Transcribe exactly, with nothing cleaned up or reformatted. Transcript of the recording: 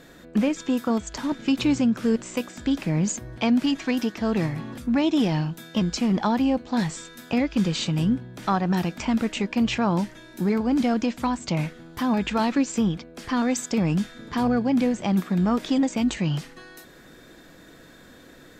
This vehicle's top features include six speakers, M P three decoder, radio, InTune Audio Plus, air conditioning, automatic temperature control, rear window defroster, power driver's seat, power steering, power windows and remote keyless entry.